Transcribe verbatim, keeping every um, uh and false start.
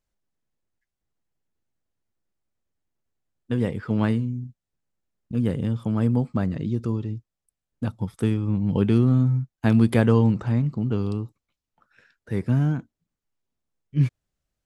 Nếu vậy không ấy Nếu vậy không ấy mốt bà nhảy với tôi đi. Đặt mục tiêu mỗi đứa hai mươi k đô một tháng cũng được. Thiệt á.